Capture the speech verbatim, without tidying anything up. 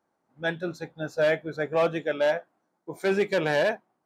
mental sickness है, कोई psychological है, कोई फिजिकल है,